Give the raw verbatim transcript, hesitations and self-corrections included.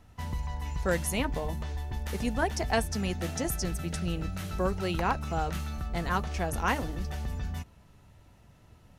For example, if you'd like to estimate the distance between Berkeley Yacht Club and Alcatraz Island,